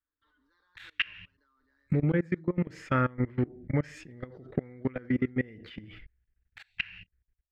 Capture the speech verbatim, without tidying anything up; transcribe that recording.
Mu mwezi gw'omusanvu musinga kukungula birime ki?